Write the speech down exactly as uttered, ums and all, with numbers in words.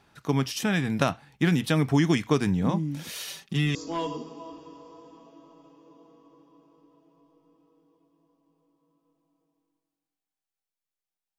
특검을 추천해야 된다. 이런 입장을 보이고 있거든요. 음. 이